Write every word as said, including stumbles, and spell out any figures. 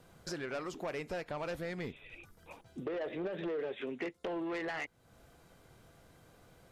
celebrar los cuarenta de Cámara F M. Ve, hace una celebración de todo el año.